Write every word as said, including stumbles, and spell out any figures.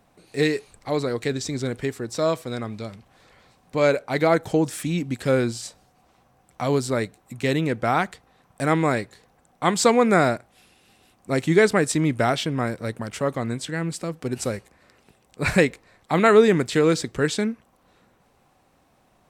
it. I was like, okay, this thing's gonna pay for itself, and then I'm done. But I got cold feet because I was like getting it back, and I'm like, I'm someone that, like, you guys might see me bashing my like my truck on Instagram and stuff, but it's like, like I'm not really a materialistic person.